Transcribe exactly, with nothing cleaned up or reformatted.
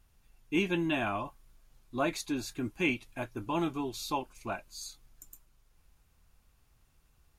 Even now, Lakesters compete at the Bonneville Salt Flats.